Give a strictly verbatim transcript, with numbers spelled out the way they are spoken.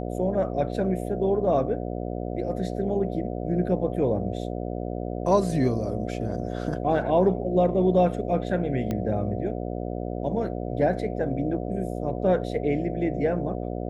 Sonra akşamüstüne doğru da abi bir atıştırmalık yiyip günü kapatıyorlarmış. Az yiyorlarmış yani. Yani Avrupalılarda bu daha çok akşam yemeği gibi devam ediyor. Ama gerçekten bin dokuz yüz hatta şey elli bile diyen var.